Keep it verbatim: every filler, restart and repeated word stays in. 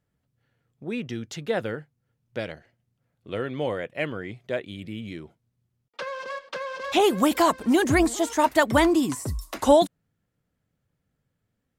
We do together better. Learn more at emory dot e d u. Hey, wake up! New drinks just dropped at Wendy's. Cold